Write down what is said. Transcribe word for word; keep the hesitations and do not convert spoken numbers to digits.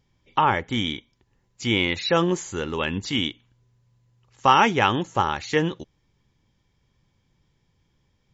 二弟仅生死轮际，法养法身。